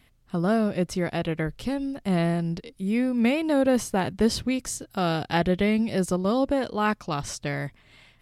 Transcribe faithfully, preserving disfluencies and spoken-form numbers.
Hello, it's your editor Kim, and you may notice that this week's uh, editing is a little bit lackluster.